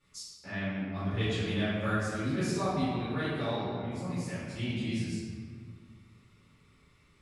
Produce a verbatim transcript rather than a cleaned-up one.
um, on the pitch. I mean, Evan Ferguson, he was a bit sloppy, but a great goal. I mean, he's only seventeen, Jesus.